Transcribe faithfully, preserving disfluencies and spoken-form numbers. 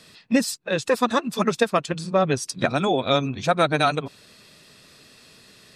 Ist äh, Stefan Hatten von der Stefan, schön, dass du da bist. Ja, hallo. Ähm, ich habe ja keine andere